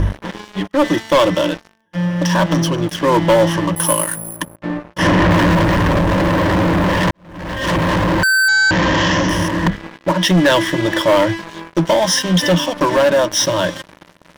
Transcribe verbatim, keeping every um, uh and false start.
You probably thought about it. What happens when you throw a ball from a car? Watching now from the car, the ball seems to hover right outside.